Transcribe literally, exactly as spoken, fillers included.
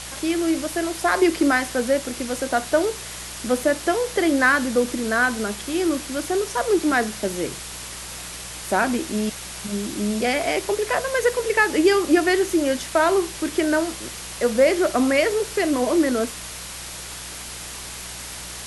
aquilo e você não sabe o que mais fazer porque você tá tão, você é tão treinado e doutrinado naquilo que você não sabe muito mais o que fazer, sabe? E, e, e é, é complicado, mas é complicado. E eu, e eu vejo assim, eu te falo porque não, eu vejo o mesmo fenômeno